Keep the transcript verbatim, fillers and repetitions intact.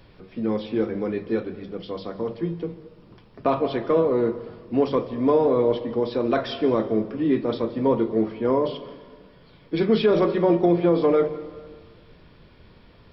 financière et monétaire de mille neuf cent cinquante-huit. Par conséquent, euh, mon sentiment euh, en ce qui concerne l'action accomplie est un sentiment de confiance. Et c'est aussi un sentiment de confiance dans la